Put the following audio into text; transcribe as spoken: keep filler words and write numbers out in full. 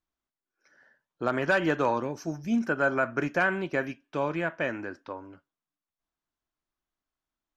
La medaglia d'oro fu vinta dalla britannica Victoria Pendleton.